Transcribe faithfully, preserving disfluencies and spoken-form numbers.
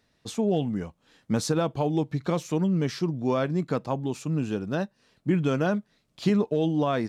olmuyor. Mesela Pablo Picasso'nun meşhur Guernica tablosunun üzerine bir dönem Kill All